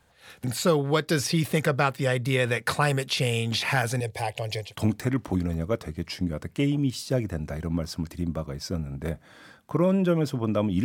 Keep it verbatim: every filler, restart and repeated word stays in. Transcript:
And so what does he think about the idea that climate change has an impact on gentrification? 동태를 보이느냐가 되게 중요하다. 게임이 시작이 된다. 이런 말씀을 드린 바가 있었는데 그런 점에서 본다면